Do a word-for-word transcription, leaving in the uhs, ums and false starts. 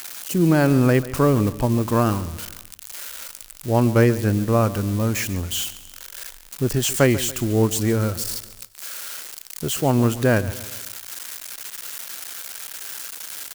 Two men lay prone upon the ground, one bathed in blood and motionless, with his face towards the earth. This one was dead.